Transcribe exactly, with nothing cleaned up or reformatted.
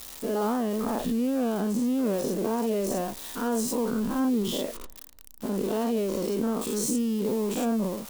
Live nearer and nearer the gladiator as for an hand ship. The gladiator did not recede or tremble.